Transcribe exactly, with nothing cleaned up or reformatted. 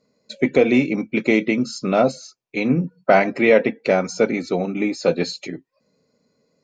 Specifically implicating S N U S in pancreatic cancer is only suggestive.